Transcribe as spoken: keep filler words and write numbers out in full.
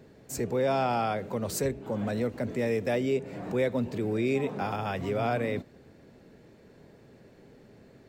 se pueda conocer con mayor cantidad de detalle, pueda contribuir a llevar... Eh,